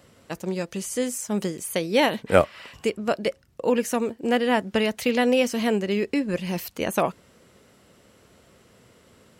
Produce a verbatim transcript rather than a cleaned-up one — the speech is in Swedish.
att de gör precis som vi säger. Ja. Det, det, och liksom, när det där börjar trilla ner så händer det ju urhäftiga saker.